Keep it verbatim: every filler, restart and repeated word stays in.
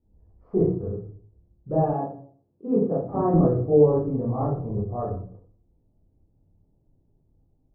sister, but is a primary force in the marketing department.